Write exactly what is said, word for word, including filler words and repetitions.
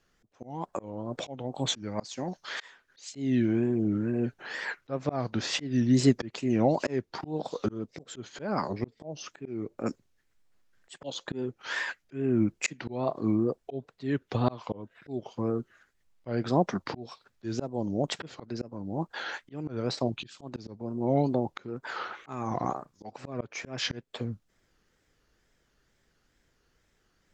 point euh, à prendre en considération, c'est euh, d'avoir de fidéliser tes clients. Et pour, euh, pour ce faire, je pense que, euh, je pense que euh, tu dois euh, opter par, euh, pour, euh, par exemple, pour des abonnements. Tu peux faire des abonnements. Il y en a des restaurants qui font des abonnements. Donc, euh, ah, donc voilà, tu achètes.